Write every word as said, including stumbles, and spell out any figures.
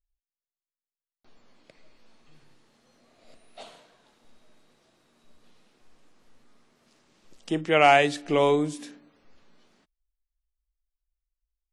Keep your eyes closed.